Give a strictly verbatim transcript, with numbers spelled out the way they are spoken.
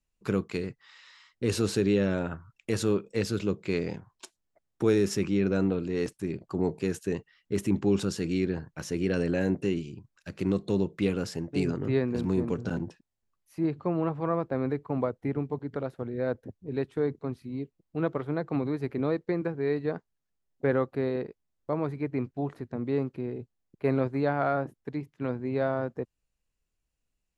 Creo que eso sería, eso, eso es lo que puede seguir dándole este, como que este, este impulso a seguir, a seguir adelante y a que no todo pierda sentido, ¿no? Entiendo, Es muy entiendo. importante. Sí, es como una forma también de combatir un poquito la soledad. El hecho de conseguir una persona, como tú dices, que no dependas de ella, pero que, vamos a decir, que te impulse también, que, que en los días tristes, en los días